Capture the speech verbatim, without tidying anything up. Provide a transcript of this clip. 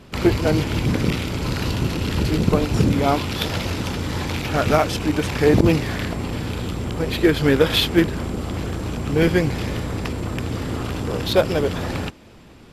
putting in three point three amps at that speed of pedaling, which gives me this speed moving. So I'm sitting about